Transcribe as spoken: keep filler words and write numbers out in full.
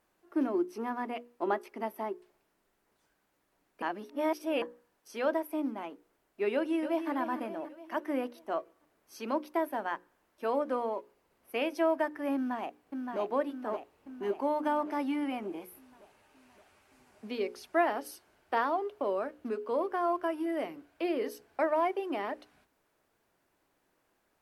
クの内側でお待ちください。アビヘアシェー千代田線内代々木上原までの各駅と下北沢、経堂、成城学園前、上りと向ヶ丘遊園です。The express bound for 向ヶ丘遊園 is arriving at